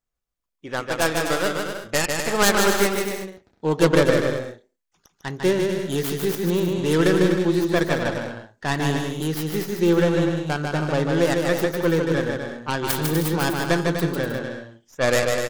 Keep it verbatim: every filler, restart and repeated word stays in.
ఇదంతా okay brother. అంటే యేసుక్రీస్తుని దేవుడని పూజిస్తారు కదా, కానీ యేసుక్రీస్తు దేవుడని తన తన బైబిల్లో ఎక్కడ చెప్పుకోలేదు బ్రదర్. ఆ విషయం గురించి మాట్లాడడానికి వచ్చింది బ్రదర్. సరే